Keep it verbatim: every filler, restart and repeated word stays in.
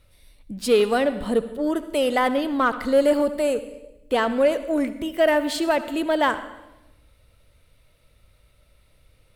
जेवण भरपूर तेलाने माखलेले होते, त्यामुळे उलटी करावीशी वाटली मला.